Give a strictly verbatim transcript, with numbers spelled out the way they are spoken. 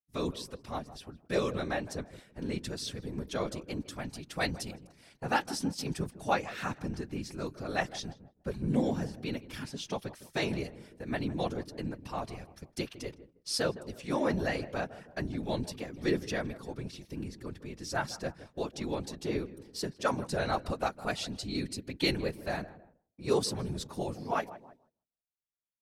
votes the party that would build momentum and lead to a sweeping majority in twenty twenty. Now that doesn't seem to have quite happened at these local elections, but nor has it been a catastrophic failure that many moderates in the party have predicted. So, if you're in Labour and you want to get rid of Jeremy Corbyn because you think he's going to be a disaster, what do you want to do? So, John McTernan, I'll put that question to you to begin with then. You're someone who was caught right